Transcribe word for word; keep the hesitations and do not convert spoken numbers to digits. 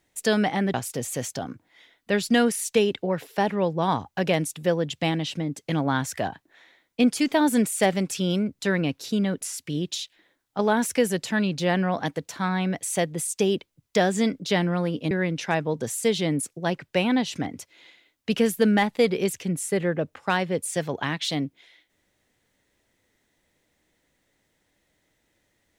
system and the justice system. There's no state or federal law against village banishment in Alaska. In two thousand seventeen, during a keynote speech, Alaska's Attorney General at the time said the state doesn't generally interfere in tribal decisions like banishment because the method is considered a private civil action.